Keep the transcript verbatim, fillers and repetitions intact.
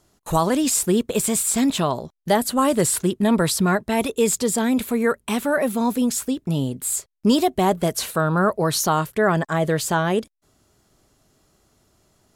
Quality sleep is essential. That's why the Sleep Number Smart Bed is designed for your ever-evolving sleep needs. Need a bed that's firmer or softer on either side?